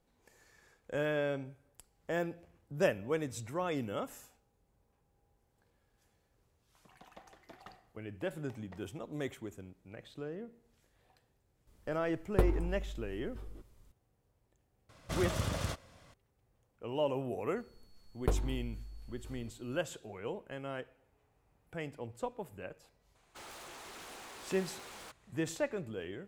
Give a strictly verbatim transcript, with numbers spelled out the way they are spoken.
Um, and then, when it's dry enough, when it definitely does not mix with the next layer, and I apply a next layer with a lot of water, which, mean, which means less oil, and I paint on top of that. Since this second layer